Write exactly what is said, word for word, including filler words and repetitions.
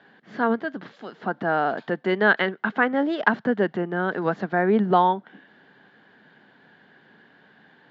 So I wanted to food for the the dinner, and uh, finally after the dinner it was a very long